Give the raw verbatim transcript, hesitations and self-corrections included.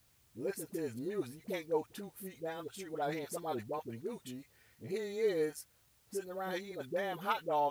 listen to his music. You can't go two feet down the street without hearing somebody bumping Gucci. And here he is, sitting around eating a damn hot dog